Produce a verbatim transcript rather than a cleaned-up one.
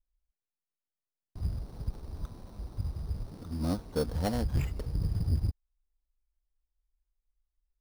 Must have hatched.